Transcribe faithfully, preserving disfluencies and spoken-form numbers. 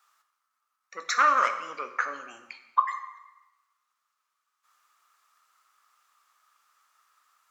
The toilet needed cleaning.